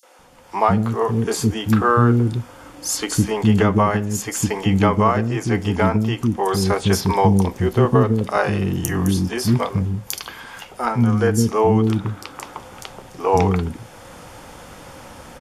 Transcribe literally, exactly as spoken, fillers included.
Micro S D card, sixteen gigabyte. sixteen gigabyte is a gigantic for such a small computer, but I use this one. And let's load. Load.